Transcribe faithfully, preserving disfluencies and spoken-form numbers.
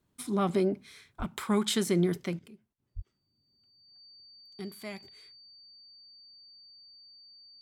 loving approaches in your thinking. In fact,